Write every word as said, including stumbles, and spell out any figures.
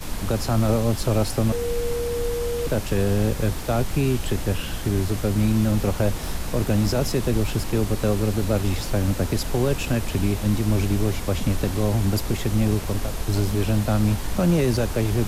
Bogacano coraz to czy ptaki, czy też zupełnie inną trochę organizację tego wszystkiego, bo te ogrody bardziej stają takie społeczne, czyli będzie możliwość właśnie tego bezpośredniego kontaktu ze zwierzętami. To nie jest jakaś